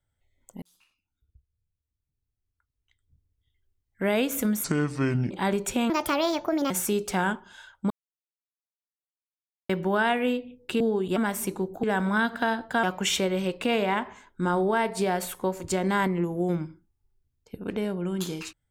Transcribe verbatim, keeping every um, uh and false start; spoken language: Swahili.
Rais Museveni alitenga tarehe kumi na sita Februari kuu ya sikukuu la mwaka kama kusherehekea mauaji ya Askofu Janani Luwum. Tebude bulungi.